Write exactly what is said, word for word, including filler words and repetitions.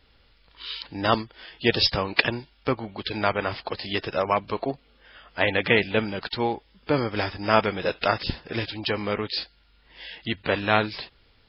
እናም የደስታውን ቀን በጉጉትና በናፍቆት እየተጠባበቁ አይነጋ የለም ነክቶ በመብላትና በመጠጣት እለቱን ጀመሩት። ይበላል